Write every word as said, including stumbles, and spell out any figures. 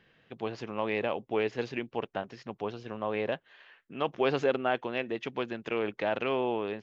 que puedes hacer una hoguera o puede ser lo importante si no puedes hacer una hoguera, no puedes hacer nada con él. De hecho, pues dentro del carro, en